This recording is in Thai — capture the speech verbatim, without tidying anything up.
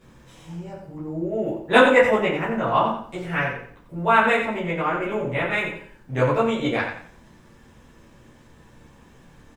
เนี่ยกูรู้แล้วมึงจะทนอย่างนั้นเหรอไอ้ชายกูว่าแม่งถ้ามีเมียน้อยแล้วมีลูกอย่างเงี้ยแม่งเดี๋ยวมันก็มีอีกอ่ะ